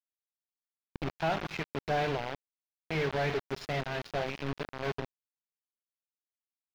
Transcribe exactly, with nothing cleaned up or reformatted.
In partnership with Daylight, Clear rated the San Jose Indoor Urban